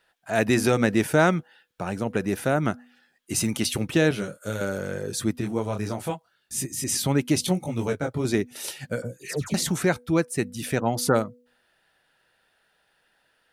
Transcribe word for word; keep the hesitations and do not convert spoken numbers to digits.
à des hommes, à des femmes, par exemple à des femmes, et c'est une question piège, euh, souhaitez-vous avoir des enfants ? c'est, c'est, Ce sont des questions qu'on ne devrait pas poser. Euh, est-ce que tu as souffert, toi, de cette différence ?